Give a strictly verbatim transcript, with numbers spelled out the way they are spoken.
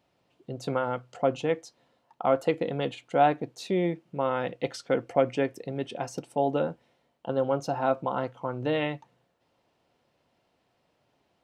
into my project, I would take the image, drag it to my Xcode project image asset folder, and then once I have my icon there,